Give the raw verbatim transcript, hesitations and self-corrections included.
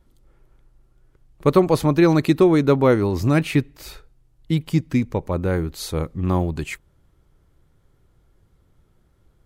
Потом посмотрел на Китова и добавил: значит, и киты попадаются на удочку.